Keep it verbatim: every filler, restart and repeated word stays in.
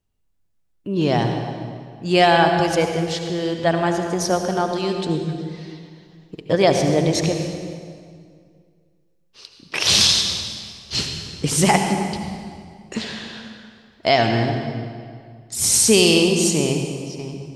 Yeah. Yeah, pois é, temos que dar mais atenção ao canal do YouTube. Aliás, ainda nem sequer. Exato. É, não é? Sim, sim.